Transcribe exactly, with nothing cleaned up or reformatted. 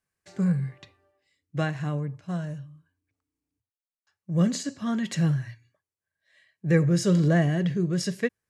Bird by Howard Pyle. Once upon a time, there was a lad who was a fish.